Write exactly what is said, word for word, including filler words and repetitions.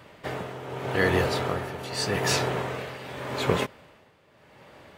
There it is, R fifty-six.